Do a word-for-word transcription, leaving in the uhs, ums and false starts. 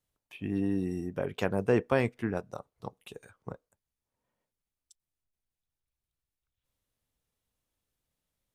Puis, ben, le Canada est pas inclus là-dedans. Donc, euh, ouais.